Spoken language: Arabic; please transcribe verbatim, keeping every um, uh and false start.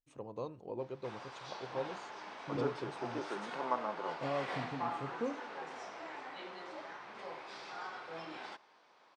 في رمضان والله بجد هو ما خدش حقه خالص، اللي هو 혼자 كان اسمه 찍고 계속 موسى. 인터만 나더라고. 아, 그렇구나. 저도